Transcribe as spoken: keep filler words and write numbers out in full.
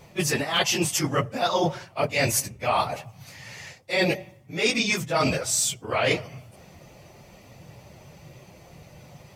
and actions to rebel against God. And maybe you've done this, right?